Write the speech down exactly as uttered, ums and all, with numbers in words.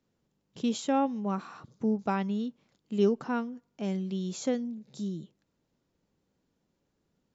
Kishore Mahbubani Liu Kang and Lee Seng Gee